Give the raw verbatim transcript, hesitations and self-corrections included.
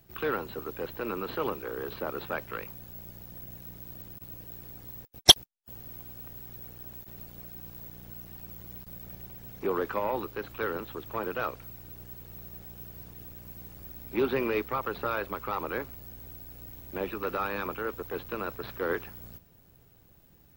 Clearance of the piston in the cylinder is satisfactory. You'll recall that this clearance was pointed out. Using the proper size micrometer, measure the diameter of the piston at the skirt